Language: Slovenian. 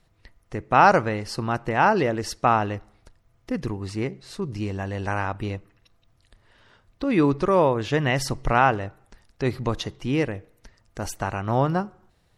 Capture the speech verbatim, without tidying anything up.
Te parve sommate ali alle spale, te drusie su diela le rabie. To jutro žene so prale, to ih boče tire, ta stara nona